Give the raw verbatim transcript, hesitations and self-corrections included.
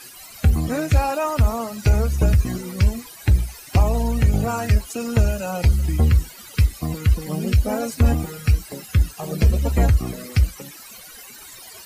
'Cause I don't understand you. Oh, you are yet to learn how to be. When we first met, I will never forget.